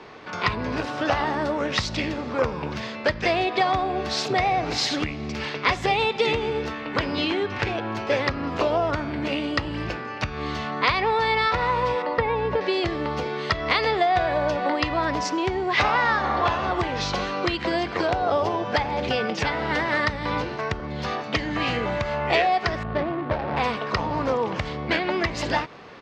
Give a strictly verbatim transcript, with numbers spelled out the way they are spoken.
And the flowers still grow, but they don't smell sweet as they did when you picked them for me. And when I think of you and the love we once knew, how I wish we could go back in time. Do you ever think back on old memories like